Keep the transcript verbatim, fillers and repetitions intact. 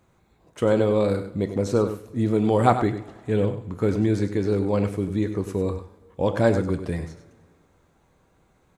trying to uh, make myself even more happy, you know, because music is a wonderful vehicle for all kinds of good things.